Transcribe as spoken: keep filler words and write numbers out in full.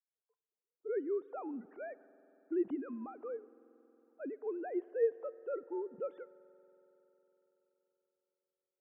र यो sound track प्लेटिनममा गयो अनि उन्नाइस सय सत्तर को दशक